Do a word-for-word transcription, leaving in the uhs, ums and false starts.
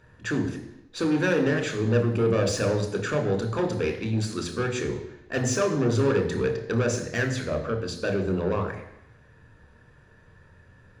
truth, so we very naturally never gave ourselves the trouble to cultivate a useless virtue, and seldom resorted to it unless it answered our purpose better than the lie.